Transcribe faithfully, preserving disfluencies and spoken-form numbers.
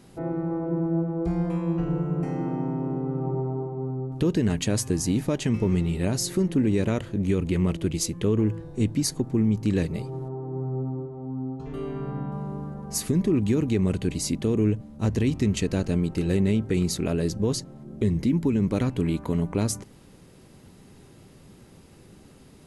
Tot în această zi facem pomenirea Sfântului Ierarh Gheorghe Mărturisitorul, episcopul Mitilenei. Sfântul Gheorghe Mărturisitorul a trăit în cetatea Mitilenei, pe insula Lesbos, în timpul împăratului iconoclast